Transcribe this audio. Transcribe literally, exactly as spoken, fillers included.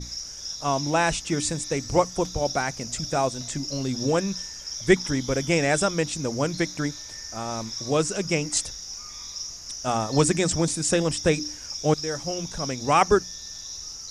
Um, last year, since they brought football back in two thousand two, only one victory. But again, as I mentioned, the one victory um, was against uh, was against Winston-Salem State on their homecoming. Robert